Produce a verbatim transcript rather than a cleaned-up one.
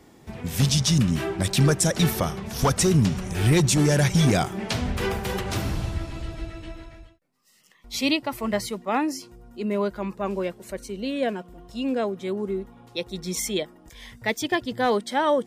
vijijini na kimataifa. Fuateni Radio ya Rahia. Shirika Fondation Panzi imeweka mpango ya kufuatilia na kukinga ujeuri ya kijinsia. Katika kikao chao